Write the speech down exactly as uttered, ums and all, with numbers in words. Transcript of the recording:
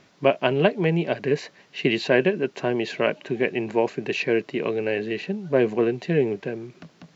but unlike many others she decided the time is ripe to get involved with the charity organisation by volunteering with them